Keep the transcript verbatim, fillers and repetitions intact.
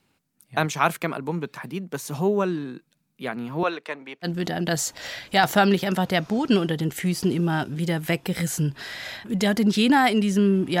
انا مش عارف كام ألبوم بالتحديد، بس هو ال يعني هو اللي كان بي Dann würde einem das, ja, förmlich einfach der Boden unter den Füßen immer wieder weggerissen. Der hat in Jena in diesem, ja,